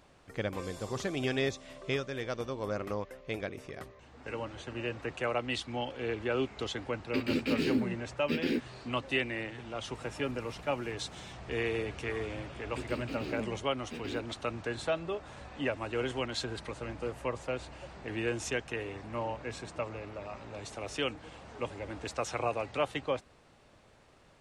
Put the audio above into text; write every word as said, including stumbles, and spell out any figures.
que era momento José Miñones é o delegado do Goberno en Galicia. Pero bueno, es evidente que ahora mismo el viaducto se encuentra en una situación muy inestable, no tiene la sujeción de los cables eh, que, que lógicamente al caer los vanos pues ya no están tensando, y a mayores, bueno, ese desplazamiento de fuerzas evidencia que no es estable la, la instalación. Lógicamente está cerrado al tráfico.